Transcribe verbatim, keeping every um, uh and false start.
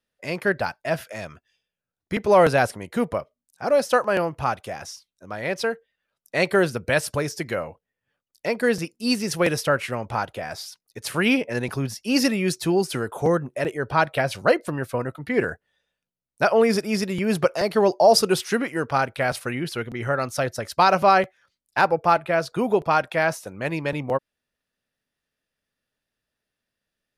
anchor dot f m. People are always asking me, Koopa, how do I start my own podcast? And my answer, Anchor is the best place to go. Anchor is the easiest way to start your own podcast. It's free, and it includes easy-to-use tools to record and edit your podcast right from your phone or computer. Not only is it easy to use, but Anchor will also distribute your podcast for you so it can be heard on sites like Spotify, Apple Podcasts, Google Podcasts, and many, many more.